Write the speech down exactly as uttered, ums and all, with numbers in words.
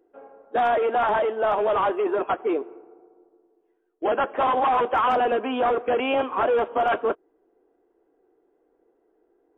لا إله إلا هو العزيز الحكيم. وذكر الله تعالى نبيه الكريم عليه الصلاة والسلام